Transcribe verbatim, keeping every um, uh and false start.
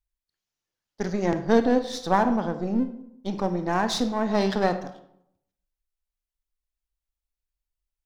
Der wie in hurde, stoarmige wyn yn kombinaasje mei heech wetter.